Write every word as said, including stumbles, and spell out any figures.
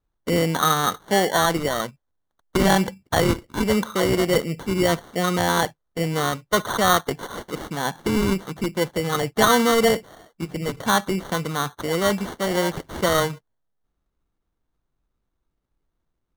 in uh, full audio. And I even created it in P D F format in the bookshop. It's, it's not free for people if they want to download it. You can make copies, send them off to your legislators. So